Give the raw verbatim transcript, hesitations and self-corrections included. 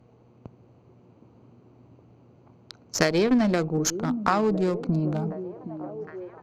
царевна лягушка аудиокнига